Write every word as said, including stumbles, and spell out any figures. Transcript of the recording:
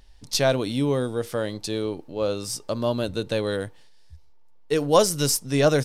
Chad, what you were referring to was a moment that they were. It was this the other